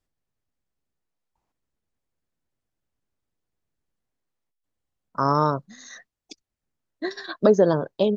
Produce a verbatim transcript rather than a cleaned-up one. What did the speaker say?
À, bây giờ là em